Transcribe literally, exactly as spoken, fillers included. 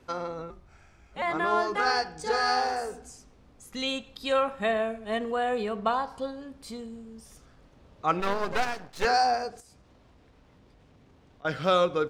uh, and all that jazz. Slick your hair and wear your bottle shoes. I know that jazz. I heard a